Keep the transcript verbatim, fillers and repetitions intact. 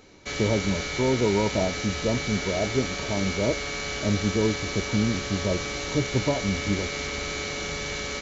So Hajime throws a rope out, he jumps and grabs it and climbs up, and he goes to Sakuni, and she's like, push the button, he like,